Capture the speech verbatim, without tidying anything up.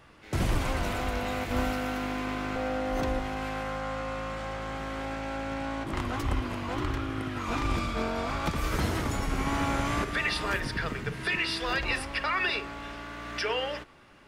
The finish line is coming. The finish line is coming. Don't